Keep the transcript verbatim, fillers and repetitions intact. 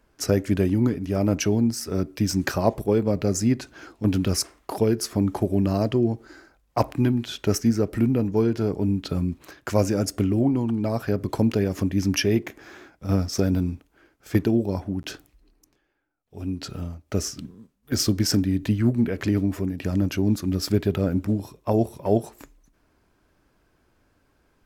zeigt, wie der junge Indiana Jones äh, diesen Grabräuber da sieht und ihm das Kreuz von Coronado abnimmt, das dieser plündern wollte, und ähm, quasi als Belohnung nachher bekommt er ja von diesem Jake äh, seinen Fedora-Hut. Und äh, das ist so ein bisschen die, die Jugenderklärung von Indiana Jones, und das wird ja da im Buch auch, auch